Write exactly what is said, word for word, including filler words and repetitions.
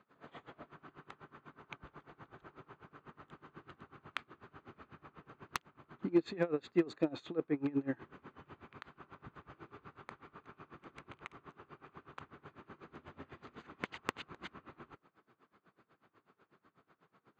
You can see how the steel's kind of slipping in there.